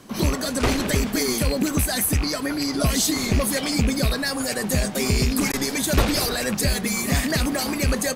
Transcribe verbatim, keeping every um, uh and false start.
พวกเราก็จะมีกันตีปีเขาว่าเพื่อนกูสักสิบไม่ยอมไม่มีรอยฉีกมาเฟียไม่ยิงไม่หยอกแต่หน้ามึงอาจจะเจอตีนคุยดีๆไม่ชอบแต่พี่ออกแล้วจะเจอดีนะหน้าพวกน้องไม่เนี่ยมาเจอ